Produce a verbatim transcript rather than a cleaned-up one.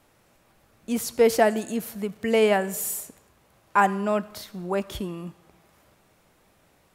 especially if the players are not working